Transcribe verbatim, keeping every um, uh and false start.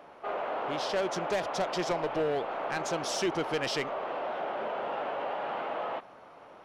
He showed some deft touches on the ball and some super finishing.